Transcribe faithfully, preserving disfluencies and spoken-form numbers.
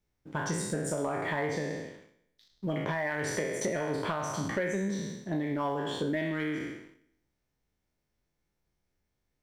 Participants are located. We want to pay our respects to elders past and present and acknowledge the memories